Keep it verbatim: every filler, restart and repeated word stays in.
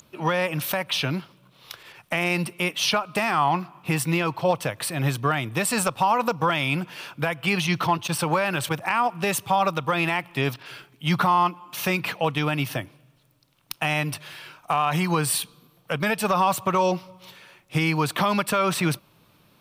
rare infection, and it shut down his neocortex in his brain. This is the part of the brain that gives you conscious awareness. Without this part of the brain active, you can't think or do anything. And uh, he was admitted to the hospital. He was comatose. He was